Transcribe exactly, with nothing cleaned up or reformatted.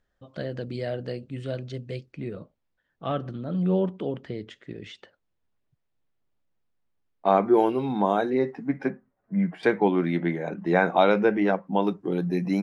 ya da bir yerde güzelce bekliyor. Ardından yoğurt ortaya çıkıyor işte. Abi onun maliyeti bir tık yüksek olur gibi geldi. Yani arada bir yapmalık böyle dediğin